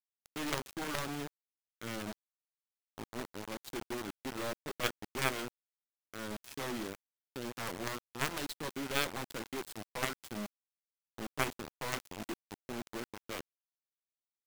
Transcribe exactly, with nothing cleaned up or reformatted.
they don't pull on you, and like I said, do it, get it all put back together and show you, show you how it works. And I may still do that once I get some parts and replacement parts and get some things working. But